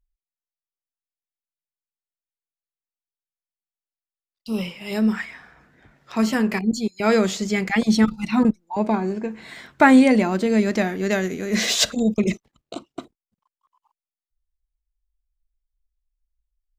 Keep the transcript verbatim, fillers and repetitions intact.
对，哎呀妈呀，好想赶紧要有时间，赶紧先回趟国吧。这个半夜聊这个有点儿有点儿有点儿受不了。